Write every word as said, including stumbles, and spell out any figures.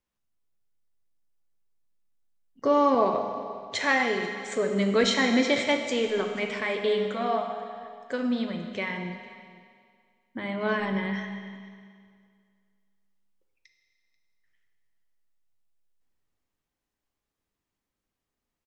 ก็ใช่ส่วนหนึ่งก็ใช่ไม่ใช่แค่จีนหรอกในไทยเองก็ก็มีเหมือนกันหมายว่านะ